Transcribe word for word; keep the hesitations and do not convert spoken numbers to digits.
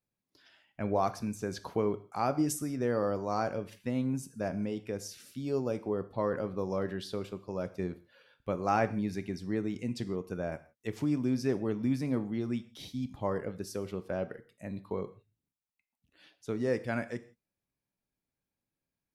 And Waxman says, quote, obviously, there are a lot of things that make us feel like we're part of the larger social collective, but live music is really integral to that. If we lose it, we're losing a really key part of the social fabric, end quote. So yeah, it kind of,